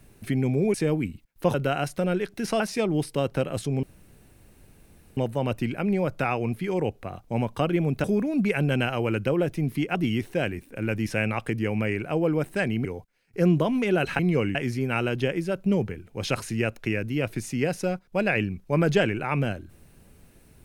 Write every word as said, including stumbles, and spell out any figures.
في النمو السياسي، فقد أستن الاقتصاد آسيا الوسطى ترأس منظمة الأمن والتعاون في أوروبا ومقر منتخبون بأننا أول دولة في عقده الثالث الذي سينعقد يومي الأول والثاني منه انضم إلى الحين الفائزين على جائزة نوبل وشخصيات قيادية في السياسة والعلم ومجال الأعمال.